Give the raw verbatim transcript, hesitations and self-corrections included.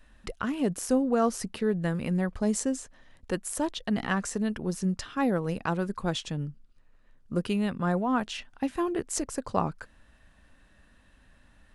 I had so well secured them in their places that such an accident was entirely out of the question. Looking at my watch, I found it six o'clock.